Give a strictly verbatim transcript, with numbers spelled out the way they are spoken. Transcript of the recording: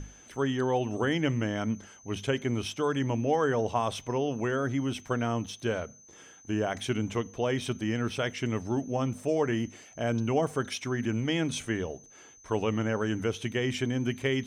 Three-year-old Raina Man was taken to Sturdy Memorial Hospital, where he was pronounced dead. The accident took place at the intersection of Route one forty and Norfolk Street in Mansfield. Preliminary investigation indicates